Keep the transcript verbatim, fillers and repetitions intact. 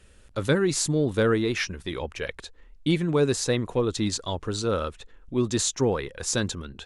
A very small variation of the object, even where the same qualities are preserved, will destroy a sentiment.